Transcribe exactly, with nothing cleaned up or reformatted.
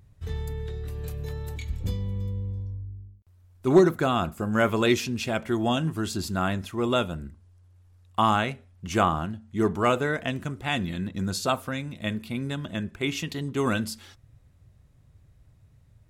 The Word of God from Revelation chapter one, verses nine through eleven. I, John, your brother and companion in the suffering and kingdom and patient endurance